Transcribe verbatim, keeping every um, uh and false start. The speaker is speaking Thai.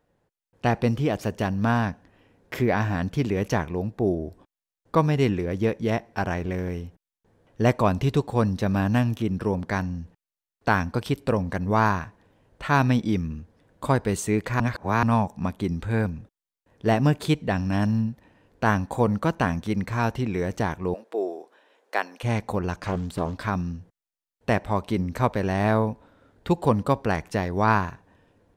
แต่เป็นที่อัศจรรย์มากคืออาหารที่เหลือจากหลวงปู่ก็ไม่ได้เหลือเยอะแยะอะไรเลยและก่อนที่ทุกคนจะมานั่งกินรวมกันต่างก็คิดตรงกันว่าถ้าไม่อิ่มค่อยไปซื้อข้าวว่านอกมากินเพิ่มและเมื่อคิดดังนั้นต่างคนก็ต่างกินข้าวที่เหลือจากหลวงปู่กันแค่คนละคำสองคำแต่พอกินเข้าไปแล้วทุกคนก็แปลกใจว่า